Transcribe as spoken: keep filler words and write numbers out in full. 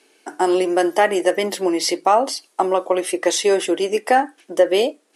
en l'Inventari de Béns Municipals amb la qualificació jurídica de bé